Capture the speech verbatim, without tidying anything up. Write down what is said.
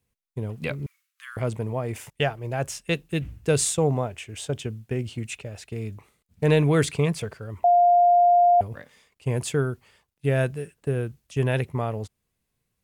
you know, yep. their husband, wife. Yeah, I mean, that's it. It does so much. There's such a big, huge cascade. And then where's cancer occur? You know, right. Cancer, yeah, the, the genetic models